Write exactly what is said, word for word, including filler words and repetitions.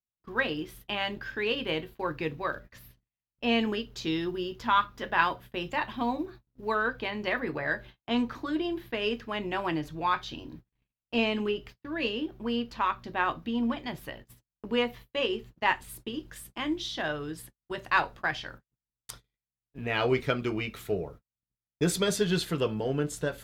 grace and created for good works. In week two, we talked about faith at home, work, and everywhere, including faith when no one is watching. In week three, we talked about being witnesses with faith that speaks and shows without pressure. Now we come to week four. This message is for the moments that